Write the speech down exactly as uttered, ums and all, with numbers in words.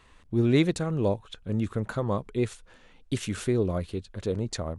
We'll leave it unlocked and you can come up if, if you feel like it at any time.